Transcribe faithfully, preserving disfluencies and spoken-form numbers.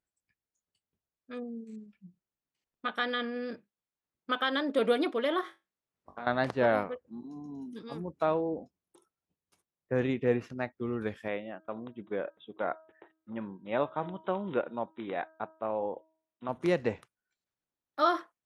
Mmm, makanan makanan dua-duanya bolehlah. Makanan aja, Apapun, mmm, mhm. kamu tahu dari dari snack dulu deh kayaknya kamu juga suka nyemil, kamu tahu nggak Nopia atau Nopia deh. Oh.